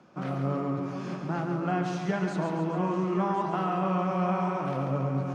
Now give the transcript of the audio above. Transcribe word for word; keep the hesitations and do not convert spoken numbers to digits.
من لشگر سالالله